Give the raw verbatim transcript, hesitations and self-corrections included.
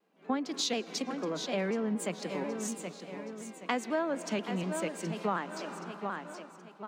Pointed shape typical of aerial insectivores, as well as taking insects in flight.